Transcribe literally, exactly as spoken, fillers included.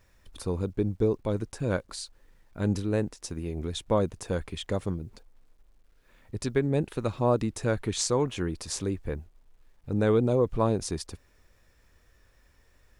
The capital had been built by the Turks and lent to the English by the Turkish government. It had been meant for the hardy Turkish soldiery to sleep in, and there were no appliances to